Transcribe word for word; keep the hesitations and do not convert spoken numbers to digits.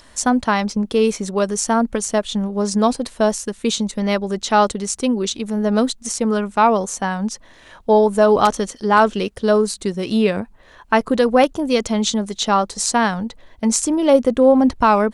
Sometimes, in cases where the sound perception was not at first sufficient to enable the child to distinguish even the most dissimilar vowel sounds, although uttered loudly close to the ear, I could awaken the attention of the child to sound and stimulate the dormant power